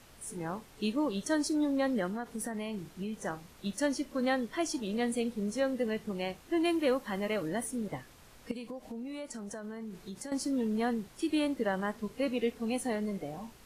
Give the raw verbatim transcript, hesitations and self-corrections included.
했으며 이후 이천십육 년 영화 부산행, 밀정, 이천십구 년 팔십이 년생 김주영 등을 통해 흥행 배우 반열에 올랐습니다. 그리고 공유의 정점은 이천십육 년 티비엔 드라마 도깨비를 통해서였는데요.